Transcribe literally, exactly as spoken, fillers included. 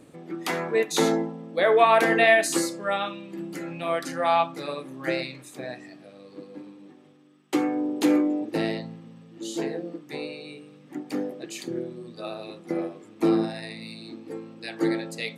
which where water ne'er sprung, nor drop of rain fell. Then she'll be a true love of mine. Then we're gonna take